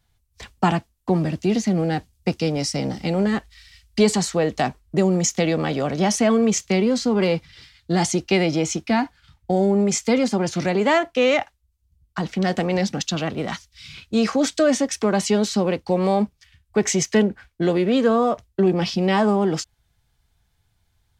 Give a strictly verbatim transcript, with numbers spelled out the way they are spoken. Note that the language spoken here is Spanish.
para convertirse en una pequeña escena, en una pieza suelta de un misterio mayor, ya sea un misterio sobre la psique de Jessica o un misterio sobre su realidad, que al final también es nuestra realidad. Y justo esa exploración sobre cómo coexisten lo vivido, lo imaginado, los